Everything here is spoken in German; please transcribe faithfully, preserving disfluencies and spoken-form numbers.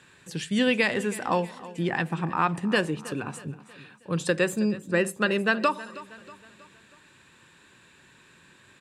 Desto schwieriger ist es auch, die einfach am Abend hinter sich zu lassen. Und stattdessen wälzt man eben dann doch